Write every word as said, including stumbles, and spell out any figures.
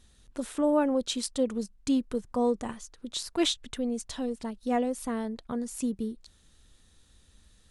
The floor on which he stood was deep with gold dust, which squished between his toes like yellow sand on a sea beach.